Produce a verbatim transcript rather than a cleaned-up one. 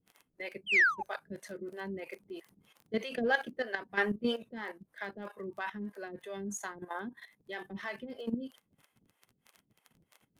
negatif, sebab keturunan negatif. Jadi kalau kita nak bandingkan kadar perubahan kelajuan sama, yang bahagian ini